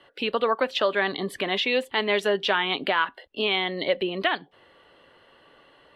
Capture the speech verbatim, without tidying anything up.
people to work with children in skin issues, and there's a giant gap in it being done.